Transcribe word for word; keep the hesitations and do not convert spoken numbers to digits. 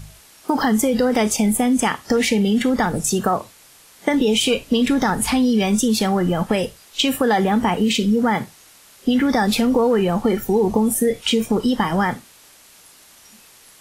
募款最多的前三家都是民主党的机构，分别是民主党参议员竞选委员会支付了两百一十一万，民主党全国委员会服务公司支付一百万。